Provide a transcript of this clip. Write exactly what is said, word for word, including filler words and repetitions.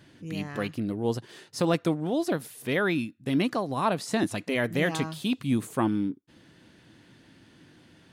be yeah. breaking the rules. So like the rules are very, they make a lot of sense. Like they are there yeah. to keep you from